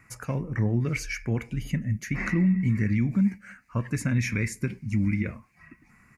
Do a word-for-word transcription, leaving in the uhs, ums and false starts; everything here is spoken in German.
Pascal Rollers sportlichen Entwicklung in der Jugend hatte seine Schwester Julia.